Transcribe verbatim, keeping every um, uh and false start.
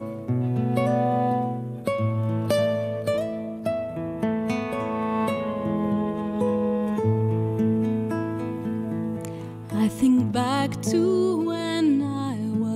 I think back to